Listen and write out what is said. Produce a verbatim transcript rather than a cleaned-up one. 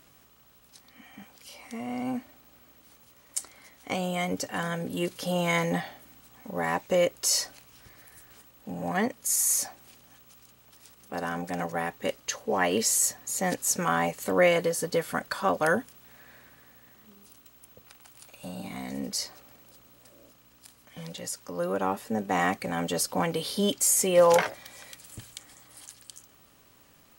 Okay. And um, you can wrap it once, but I'm going to wrap it twice since my thread is a different color. And, and just glue it off in the back, and I'm just going to heat seal